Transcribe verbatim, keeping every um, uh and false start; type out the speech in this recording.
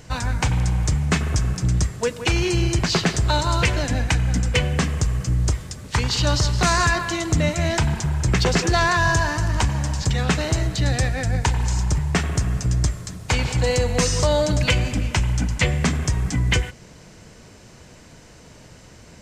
With each other, vicious fighting men, just like scavengers. If they would only